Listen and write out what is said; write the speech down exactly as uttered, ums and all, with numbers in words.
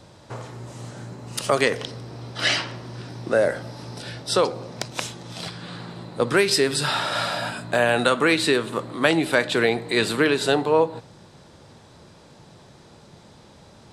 Okay, there. So, abrasives and abrasive manufacturing is really simple.